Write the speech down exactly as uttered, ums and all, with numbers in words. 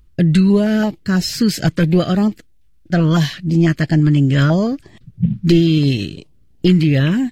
dua kasus atau dua orang telah dinyatakan meninggal di India